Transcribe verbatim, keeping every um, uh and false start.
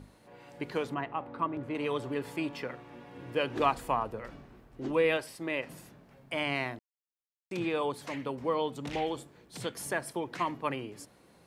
because my upcoming videos will feature The Godfather, Will Smith, and C E Os from the world's most successful companies.